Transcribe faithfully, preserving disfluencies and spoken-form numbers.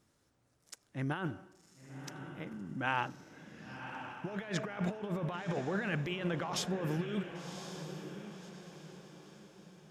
Amen. Amen. Amen. Well, guys, grab hold of a Bible. We're going to be in the Gospel of Luke.